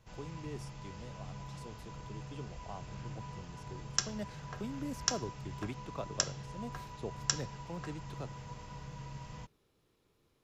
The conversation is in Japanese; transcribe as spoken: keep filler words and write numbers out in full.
コインベースっていうね、あの仮想通貨取引所もあ持ってるんですけど、そこにね、コインベースカードっていうデビットカードがあるんですよね。そうでね、このデビットカード